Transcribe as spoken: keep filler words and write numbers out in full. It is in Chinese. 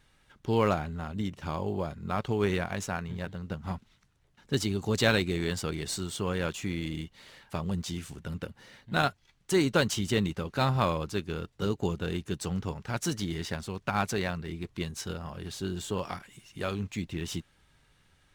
波兰啊、立陶宛、拉脱维亚、爱沙尼亚等等哈，这几个国家的一个元首也是说要去访问基辅等等。那这一段期间里头，刚好这个德国的一个总统他自己也想说搭这样的一个便车哈，也是说啊要用具体的行